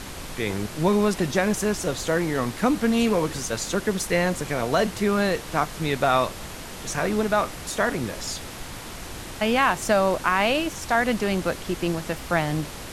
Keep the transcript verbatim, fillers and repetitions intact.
being, what was the genesis of starting your own company? What was the circumstance that kind of led to it? Talk to me about just how you went about starting this. Uh, yeah, so I started doing bookkeeping with a friend